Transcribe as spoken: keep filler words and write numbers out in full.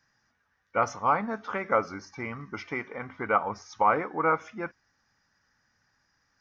Das reine Trägersystem besteht entweder aus zwei oder vier